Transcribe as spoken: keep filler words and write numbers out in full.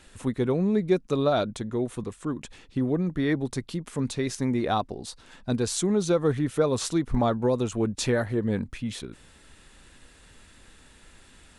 If we could only get the lad to go for the fruit, he wouldn't be able to keep from tasting the apples, and as soon as ever he fell asleep, my brothers would tear him in pieces.